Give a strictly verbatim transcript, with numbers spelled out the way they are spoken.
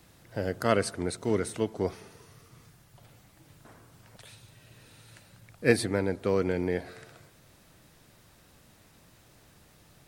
kahdeskümmend kuudes luku, ensimmäinen, toinen ja